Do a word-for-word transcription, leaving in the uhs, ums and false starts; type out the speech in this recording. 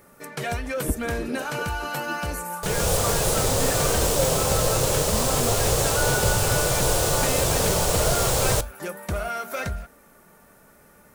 Can you smell nice? You smell so beautiful. You're my type. Baby, you're perfect. You're perfect.